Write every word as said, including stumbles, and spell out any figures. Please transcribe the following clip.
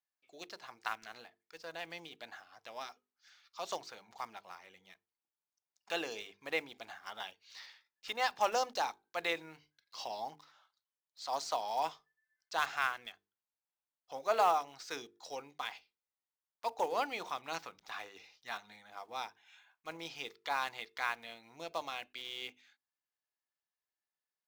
กูก็จะทำตามนั้นแหละก็จะได้ไม่มีปัญหาแต่ว่าเขาส่งเสริมความหลากหลายอะไรเงี้ยก็เลยไม่ได้มีปัญหาอะไรทีเนี้ยพอเริ่มจากประเด็นของสสจาฮานเนี่ยผมก็ลองสืบค้นไปปรากฏว่ามันมีความน่าสนใจอย่างหนึ่งนะครับว่ามันมีเหตุการณ์เหตุการณ์หนึ่งเมื่อประมาณปี